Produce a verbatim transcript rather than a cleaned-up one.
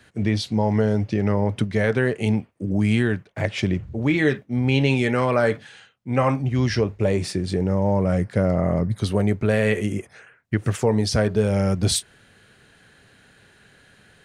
this moment, you know, together in weird, actually weird meaning, you know, like non-usual places, you know, like uh, because when you play, you perform inside the the